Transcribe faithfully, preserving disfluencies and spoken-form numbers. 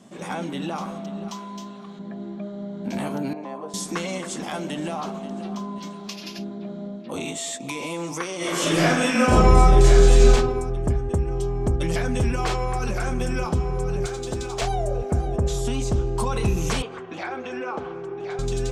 Alhamdulillah. Never, never snitch. Alhamdulillah. We getting rich. Alhamdulillah. Alhamdulillah. Alhamdulillah. Alhamdulillah. Streets caught it lit. Alhamdulillah.